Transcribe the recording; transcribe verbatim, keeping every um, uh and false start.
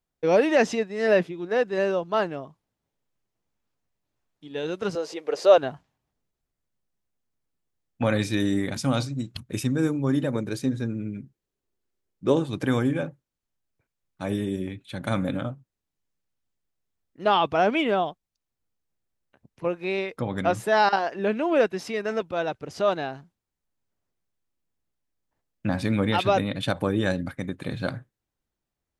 El gorila sigue teniendo la dificultad de tener dos manos. Y los otros son cien personas. Bueno, y si hacemos así, y si en vez de un gorila contra cien en dos o tres gorilas, ahí ya cambia, ¿no? No, para mí no. Porque, ¿Cómo que o no? sea, los números te siguen dando para las personas. Nah, si un gorila ya Aparte, tenía, ya podía, imagínate tres ya.